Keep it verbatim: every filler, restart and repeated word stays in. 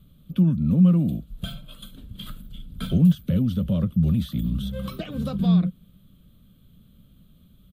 Títol número u. Uns peus de porc boníssims. Peus de porc!